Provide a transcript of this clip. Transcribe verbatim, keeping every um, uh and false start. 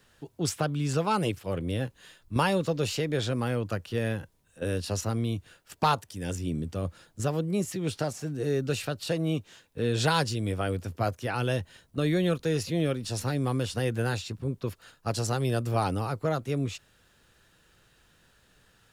ustabilizowanej formie, mają to do siebie, że mają takie e, czasami wpadki, nazwijmy to. Zawodnicy już tacy e, doświadczeni e, rzadziej miewają te wpadki, ale no junior to jest junior i czasami ma mecz na jedenaście punktów, a czasami na dwa. No akurat jemu się